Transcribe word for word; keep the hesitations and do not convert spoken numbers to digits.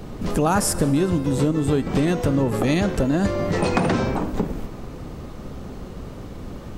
clássica mesmo, dos anos oitenta, noventa, né?